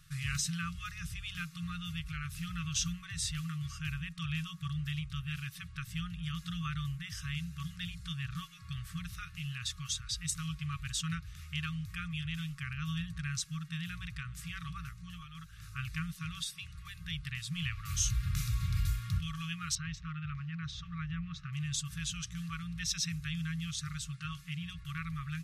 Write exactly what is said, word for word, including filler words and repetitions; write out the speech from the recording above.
La Guardia Civil ha tomado declaración a dos hombres y a una mujer de Toledo por un delito de receptación y a otro varón de Jaén por un delito de robo con fuerza en Las Cosas. Esta última persona era un camionero encargado del transporte de la mercancía robada, cuyo valor alcanza los cincuenta y tres mil euros. Por lo demás, a esta hora de la mañana subrayamos también en Sucesos que un varón de sesenta y un años ha resultado herido por arma blanca